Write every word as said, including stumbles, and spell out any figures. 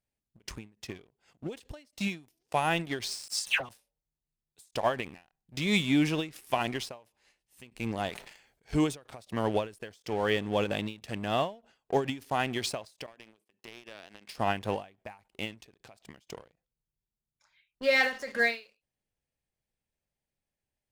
between the two. Which place do you find yourself starting at? Do you usually find yourself thinking like, who is our customer, what is their story, and what do they need to know? Or do you find yourself starting with the data and then trying to like back into the customer story? Yeah, that's a great